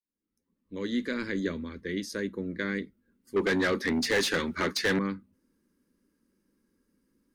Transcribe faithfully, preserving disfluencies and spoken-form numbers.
我依家喺油麻地西貢街，附近有停車場泊車嗎